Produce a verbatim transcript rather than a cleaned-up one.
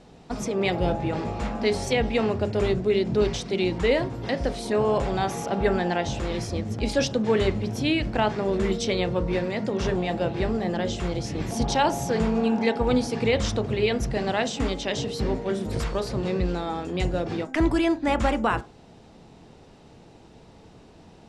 Мегаобъем. То есть все объемы, которые были до четыре дэ, это все у нас объемное наращивание ресниц. И все, что более пятикратного увеличения в объеме, это уже мегаобъемное наращивание ресниц. Сейчас ни для кого не секрет, что клиентское наращивание чаще всего пользуется спросом именно мегаобъем. Конкурентная борьба.